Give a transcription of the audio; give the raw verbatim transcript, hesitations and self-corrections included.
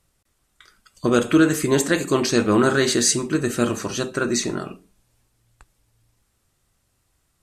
Obertura de finestra que conserva una reixa simple de ferro forjat tradicional.